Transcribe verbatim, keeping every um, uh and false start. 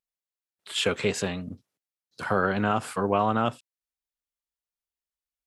showcasing her enough or well enough.